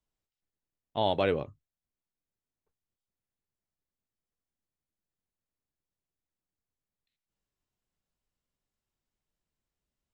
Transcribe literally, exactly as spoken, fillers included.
어, 말해봐.